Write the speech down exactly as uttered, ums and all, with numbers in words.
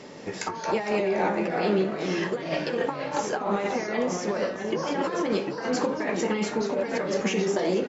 Yeah, yeah, yeah, I get what you mean. Like, in the past, uh, my parents were, in the past when you, in school prep, secondary school, school prep, was pushing to study,